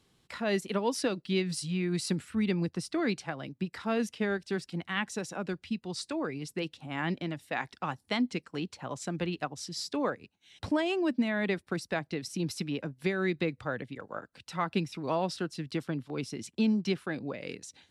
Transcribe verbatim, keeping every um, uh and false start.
because it also gives you some freedom with the storytelling. Because characters can access other people's stories, they can, in effect, authentically tell somebody else's story. Playing with narrative perspective seems to be a very big part of your work, talking through all sorts of different voices in different ways.